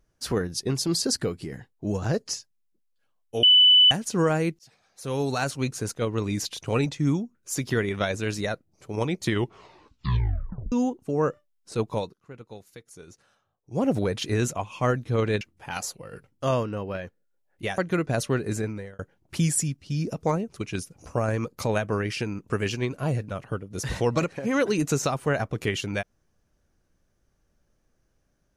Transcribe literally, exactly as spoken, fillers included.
Passwords in some Cisco gear. What? Oh, that's right. So last week, Cisco released twenty-two security advisors. Yep, twenty-two. For so-called critical fixes. One of which is a hard-coded password. Oh, no way. Yeah, hard-coded password is in their P C P appliance, which is Prime Collaboration Provisioning. I had not heard of this before, but apparently it's a software application that